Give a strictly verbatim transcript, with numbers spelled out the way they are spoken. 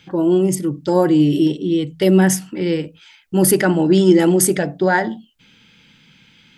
con un instructor y, y- y temas, eh, música movida, música actual.